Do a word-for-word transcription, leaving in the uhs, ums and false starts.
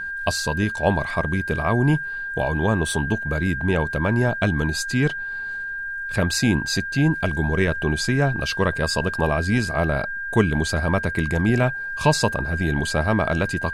الصديق عمر حربيت العوني، وعنوانه صندوق بريد مئة وثمانية المنستير خمسين ستين الجمهورية التونسية. نشكرك يا صديقنا العزيز على كل مساهمتك الجميلة، خاصة هذه المساهمة التي